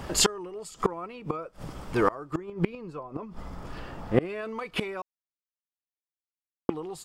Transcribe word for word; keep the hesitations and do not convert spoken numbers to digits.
It's are a little scrawny, but there are green beans on them. And my kale, a little